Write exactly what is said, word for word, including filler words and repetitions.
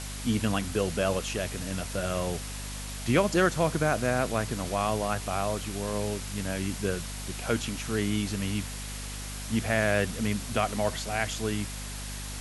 even like Bill Belichick in the N F L. Do y'all ever talk about that, like in the wildlife biology world? You know, the the coaching trees. I mean, you've, you've had, I mean, Doctor Marcus Lashley